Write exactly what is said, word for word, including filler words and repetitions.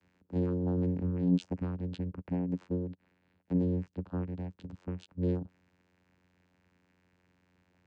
Mary arranged the cottage and prepared the food, and the youth departed after the first meal.